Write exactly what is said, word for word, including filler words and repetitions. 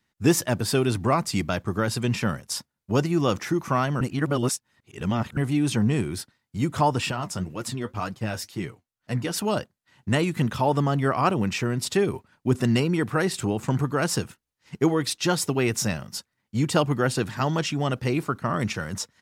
This episode is brought to you by Progressive Insurance. Whether you love true crime or interviews or news, you call the shots on what's in your podcast queue. And guess what? Now you can call them on your auto insurance too with the Name Your Price tool from Progressive. It works just the way it sounds. You tell Progressive how much you want to pay for car insurance,